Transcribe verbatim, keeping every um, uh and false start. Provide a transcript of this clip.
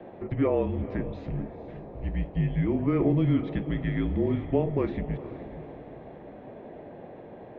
bir anın temsili gibi geliyor ve ona göre tüketmek gerekiyor. Noise bambaşka bir